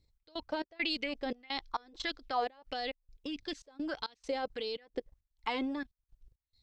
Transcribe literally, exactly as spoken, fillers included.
धोखाधड़ी दे कन्नै आंशक तौरा पर इक संघ आसेआ प्रेरत ऐन्न.